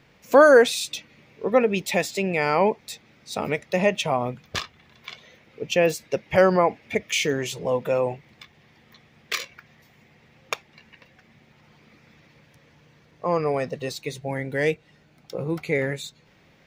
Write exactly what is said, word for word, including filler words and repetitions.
First, we're going to be testing out Sonic the Hedgehog, which has the Paramount Pictures logo. Oh no way, the disc is boring gray, but who cares?